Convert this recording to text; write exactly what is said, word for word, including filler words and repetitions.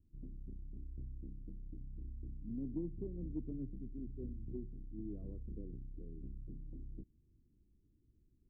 Negation of the Constitution which we ourselves frame.